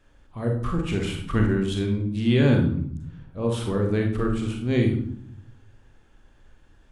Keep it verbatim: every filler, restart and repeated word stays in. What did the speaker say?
I purchased printers in Guienne. Elsewhere they purchased me.